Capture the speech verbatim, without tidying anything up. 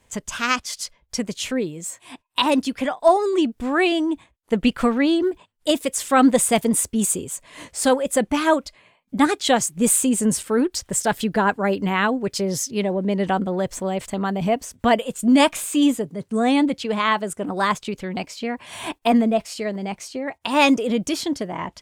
It's attached to the trees. And you can only bring the Bikurim if it's from the seven species. So it's about not just this season's fruit, the stuff you got right now, which is, you know, a minute on the lips, a lifetime on the hips, but it's next season. The land that you have is going to last you through next year and the next year and the next year. And in addition to that,